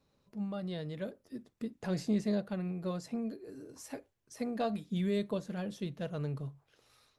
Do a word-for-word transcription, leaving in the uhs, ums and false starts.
뿐만이 아니라 당신이 생각하는 거 생, 사- 생각 이외의 것을 할 수 있다라는 거.